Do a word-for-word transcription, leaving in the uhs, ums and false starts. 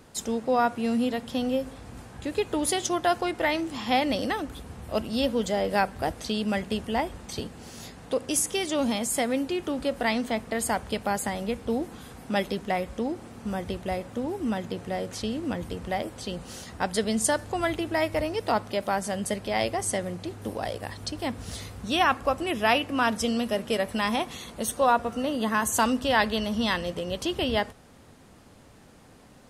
To को आप यूं ही रखेंगे क्योंकि टू से छोटा कोई प्राइम है नहीं ना, और ये हो जाएगा आपका थ्री मल्टीप्लाई थ्री। तो इसके जो है सेवेंटी टू के प्राइम फैक्टर्स आपके पास आएंगे to multiply two multiply two multiply three multiply three. अब जब इन सब को मल्टीप्लाई करेंगे तो आपके पास आंसर क्या आएगा, सेवेंटी टू आएगा। ठीक है, ये आपको अपने राइट मार्जिन में करके रखना है, इसको आप अपने यहाँ सम के आगे नहीं आने देंगे। ठीक है, ये आप